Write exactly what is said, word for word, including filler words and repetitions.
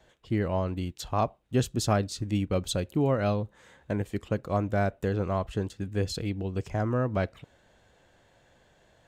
here on the top, just besides the website U R L. And if you click on that, there's an option to disable the camera by